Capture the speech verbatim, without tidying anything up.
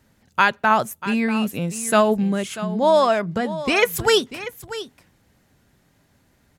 our thoughts, theories, our thoughts, and theories, so and much so more. Much but more. This but week, this week,